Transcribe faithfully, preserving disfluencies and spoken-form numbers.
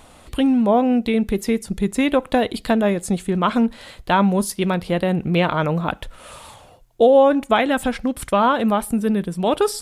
bringen morgen den P C zum P C-Doktor, ich kann da jetzt nicht viel machen, da muss jemand her, der mehr Ahnung hat. Und weil er verschnupft war, im wahrsten Sinne des Wortes,